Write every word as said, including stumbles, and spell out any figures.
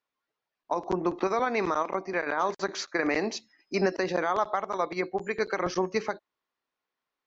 El conductor de l'animal retirarà els excrements i netejarà la part de la via pública que resulti afectada.